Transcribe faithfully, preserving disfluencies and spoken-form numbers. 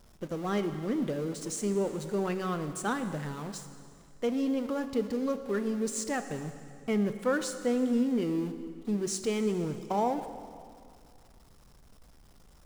with the lighted windows to see what was going on inside the house, that he neglected to look where he was stepping, and the first thing he knew, he was standing with all